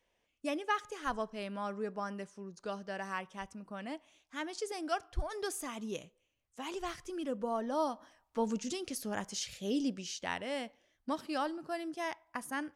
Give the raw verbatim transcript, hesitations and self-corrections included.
یعنی وقتی هواپیما روی باند فرودگاه داره حرکت میکنه همه چیز انگار تند و سریعه، ولی وقتی میره بالا با وجود اینکه سرعتش خیلی بیشتره ما خیال میکنیم که اصلا